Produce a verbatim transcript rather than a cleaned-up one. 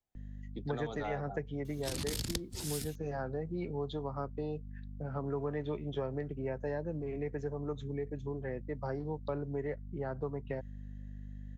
इतना मुझे तो मजा आया यहाँ था। तक ये भी याद है कि मुझे तो याद है कि वो जो वहां पे हम लोगों ने जो इंजॉयमेंट किया था, याद है मेले पे जब हम लोग झूले पे झूल रहे थे भाई, वो पल मेरे यादों में क्या